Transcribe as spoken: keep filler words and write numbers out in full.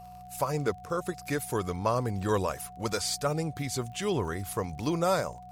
Find the perfect gift for the mom in your life with a stunning piece of jewelry from Blue Nile.